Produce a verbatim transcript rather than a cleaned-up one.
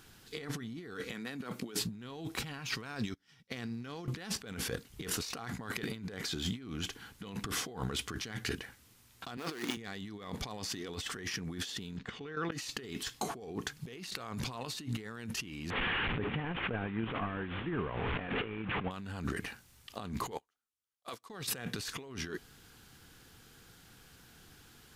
every year and end up with no cash value and no death benefit if the stock market indexes used don't perform as projected. Another E I U L policy illustration we've seen clearly states, quote, based on policy guarantees, the cash values are zero at age one hundred, unquote. Of course, that disclosure